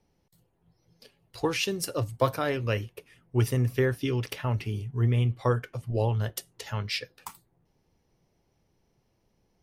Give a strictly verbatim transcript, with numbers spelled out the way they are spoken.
Portions of Buckeye Lake within Fairfield County remain part of Walnut Township.